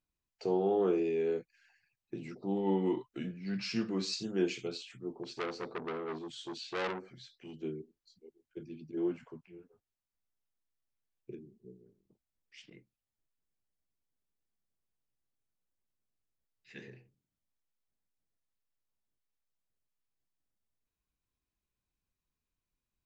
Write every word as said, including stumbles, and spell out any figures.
temps et, euh, et du coup, YouTube aussi, mais je sais pas si tu peux considérer ça comme un réseau social, vu que c'est plus de, c'est des vidéos, du contenu. Et, euh, je sais pas.